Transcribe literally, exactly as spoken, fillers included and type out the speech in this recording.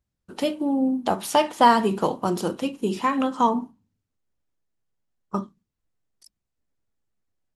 Thích đọc sách ra thì cậu còn sở thích gì khác nữa không? Ờ,